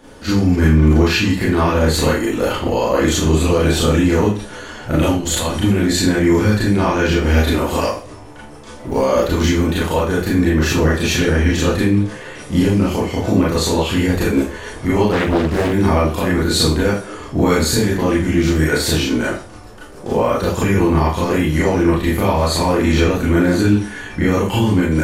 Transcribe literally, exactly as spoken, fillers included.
جو من وشيك على إسرائيل. ورئيس الوزراء الإسرائيلي يرد أنهم مستعدون لسيناريوهات على جبهات أخرى، وتوجيه انتقادات لمشروع تشريع هجرة يمنح الحكومة صلاحيات بوضع موضوع على القائمة السوداء وإرسال طالب اللجوء إلى السجن. وتقرير عقاري يعلن ارتفاع أسعار إيجارات المنازل بأرقام